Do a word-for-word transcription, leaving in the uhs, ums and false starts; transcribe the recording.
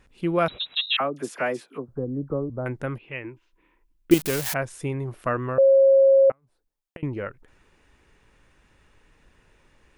He was about the size of the little bantam hen Peter has seen in Farmer Brown's barnyard.